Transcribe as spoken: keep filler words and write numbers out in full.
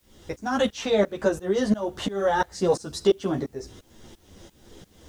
It's not a chair because there is no pure axial substituent at this point.